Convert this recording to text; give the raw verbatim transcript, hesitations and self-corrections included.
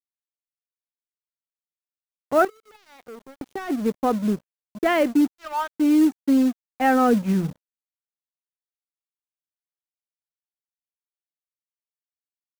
Orílẹ̀-èdè Czech Republic jẹ́ ibi tí wọ́n ti ń sin ẹran jù.